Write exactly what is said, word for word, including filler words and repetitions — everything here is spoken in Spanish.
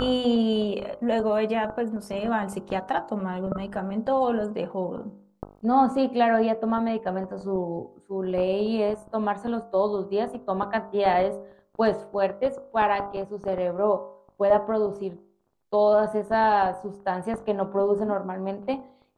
Y luego ella, pues no sé, va al psiquiatra, toma algún medicamento o los dejó. No, sí, claro, ella toma medicamentos, su, su ley es tomárselos todos los días y toma cantidades pues fuertes para que su cerebro pueda producir todas esas sustancias que no produce normalmente